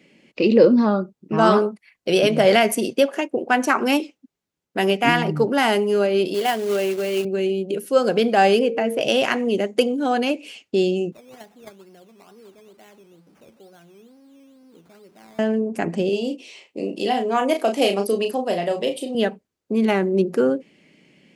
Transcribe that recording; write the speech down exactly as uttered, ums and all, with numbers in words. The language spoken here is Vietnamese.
kỹ lưỡng hơn. Đó. Vâng, tại vì em Ừm. thấy là chị tiếp khách cũng quan trọng ấy. Và người ta lại Ừm. cũng là người ý là người người người địa phương ở bên đấy, người ta sẽ ăn người ta tinh hơn ấy. Thì tất nhiên là khi mà mình nấu một món gì cho người ta thì mình cũng sẽ cố gắng để cho người ta cảm thấy, ừm, ý là ngon nhất có thể, mặc dù mình không phải là đầu bếp chuyên nghiệp, nên là mình cứ